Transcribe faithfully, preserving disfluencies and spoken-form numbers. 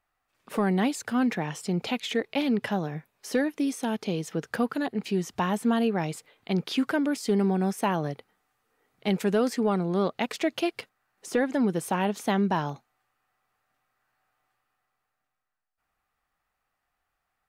For a nice contrast in texture and color, serve these sautés with coconut-infused basmati rice and cucumber sunamono salad. And for those who want a little extra kick, serve them with a side of sambal.